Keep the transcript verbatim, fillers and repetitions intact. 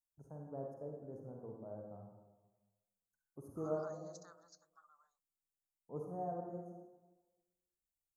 Defence batch का ही placement हो पाया था। उसके बाद उसमें एवरेज